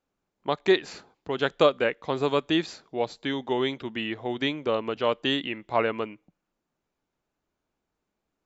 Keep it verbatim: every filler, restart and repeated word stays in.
Markets projected that Conservatives was still going to be holding the majority in Parliament.